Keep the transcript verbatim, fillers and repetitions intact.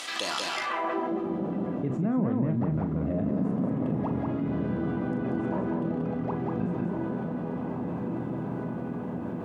down. It's now or never, knucklehead.